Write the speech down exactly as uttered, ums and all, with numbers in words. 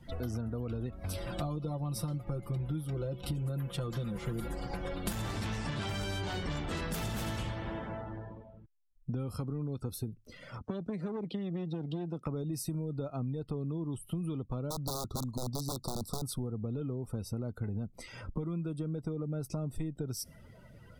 ځنډول دي او د افغانستان په کندوز ولایت کې نن چاودنه شوې ده. د خبرونو تفصیل. په پېښور کې یوې جرګې د قبایلي سیمو د امنیت او نورو ستونزو لپاره د ټولګوندیزه کانفرنس وربللو فیصله کړې ده. پرون د جمعیت علماء اسلام فی تر